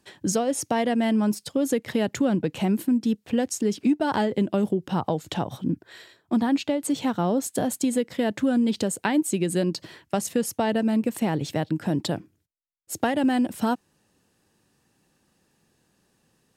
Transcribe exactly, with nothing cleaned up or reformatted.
soll Spider-Man monströse Kreaturen bekämpfen, die plötzlich überall in Europa auftauchen. Und dann stellt sich heraus, dass diese Kreaturen nicht das Einzige sind, was für Spider-Man gefährlich werden könnte. Spider-Man Far